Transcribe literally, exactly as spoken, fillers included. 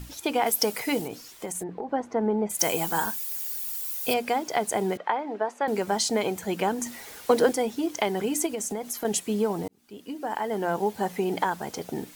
Wichtiger als der König, dessen oberster Minister er war. Er galt als ein mit allen Wassern gewaschener Intrigant und unterhielt ein riesiges Netz von Spionen, die überall in Europa für ihn arbeiteten.